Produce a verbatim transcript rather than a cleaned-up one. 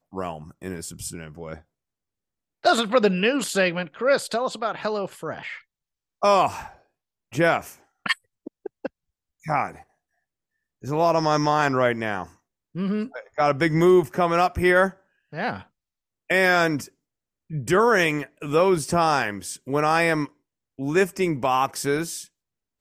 realm in a substantive way. That's it for the news segment. Chris, tell us about HelloFresh. Oh, Jeff. God, there's a lot on my mind right now. Mm-hmm. Got a big move coming up here. Yeah. And during those times when I am lifting boxes